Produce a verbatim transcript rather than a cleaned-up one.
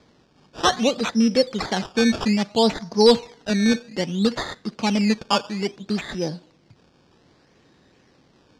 Hard work is needed to sustain Singapore's growth amid the mixed economic outlook this year.